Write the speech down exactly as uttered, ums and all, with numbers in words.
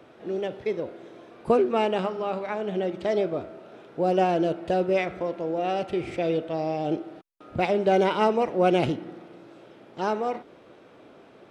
ننفذه، كل ما نهى الله عنه نجتنبه، ولا نتبع خطوات الشيطان. فعندنا أمر ونهي. أمر